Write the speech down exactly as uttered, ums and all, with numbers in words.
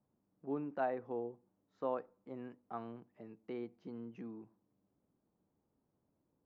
Woon Tai Ho Saw Ean Ang and Tay Chin Joo